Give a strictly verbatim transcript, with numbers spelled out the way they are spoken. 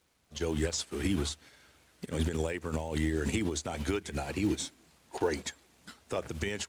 Joe Yesfield, he was, you know, he's been laboring all year, and he was not good tonight. He was great. Thought the bench